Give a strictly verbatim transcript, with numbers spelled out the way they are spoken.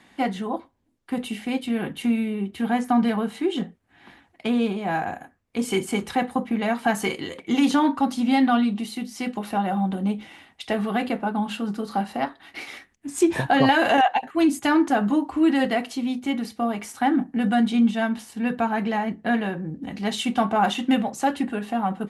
Quatre jours que tu fais, tu, tu, tu restes dans des refuges et, euh, et c'est c'est très populaire. Enfin, c'est, les gens, quand ils viennent dans l'île du Sud, c'est pour faire les randonnées. Je t'avouerai qu'il n'y a pas grand-chose d'autre à faire. Si, euh, D'accord. là, euh, à Queenstown, tu as beaucoup de- d'activités de sport extrême, le bungee jumps, le paraglide, euh, le- la chute en parachute, mais bon, ça, tu peux le faire un peu